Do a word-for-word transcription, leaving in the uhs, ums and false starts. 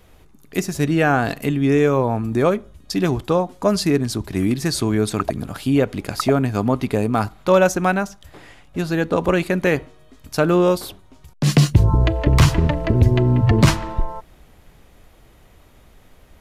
Ese sería el video de hoy. Si les gustó, consideren suscribirse. Subió sobre tecnología, aplicaciones, domótica y demás todas las semanas. Y eso sería todo por hoy, gente. Saludos.